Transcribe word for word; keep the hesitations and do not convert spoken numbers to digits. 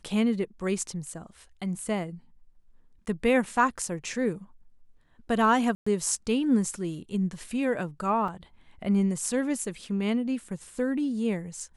candidate braced himself and said, "The bare facts are true, but I have lived stainlessly in the fear of God and in the service of humanity for thirty years.